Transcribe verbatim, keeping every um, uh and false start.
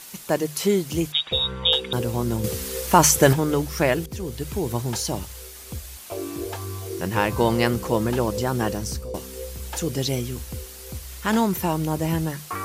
berättade tydligt hade honom, fastän hon nog själv trodde på vad hon sa. Den här gången kommer lodjan när den ska, trodde Reijo. Han omfamnade henne